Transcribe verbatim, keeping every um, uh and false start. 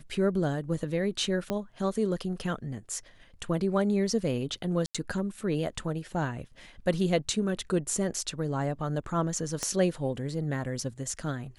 pure blood with a very cheerful, healthy-looking countenance, twenty-one years of age, and was to come free at twenty-five, but he had too much good sense to rely upon the promises of slaveholders in matters of this kind.